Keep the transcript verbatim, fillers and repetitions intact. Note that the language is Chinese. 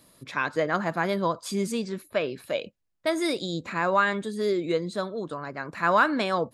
查之类，然后才发现说其实是一只狒狒。但是以台湾就是原生物种来讲，台湾没有